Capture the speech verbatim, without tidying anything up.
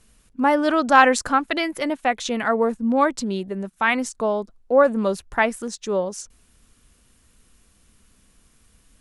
My little daughter's confidence and affection are worth more to me than the finest gold or the most priceless jewels.